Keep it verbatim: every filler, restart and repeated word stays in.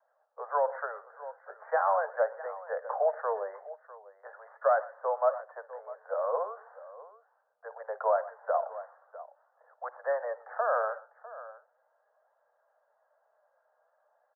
Those are all true. The challenge, I think, that culturally is we strive so much to be those that we neglect self, which then in turn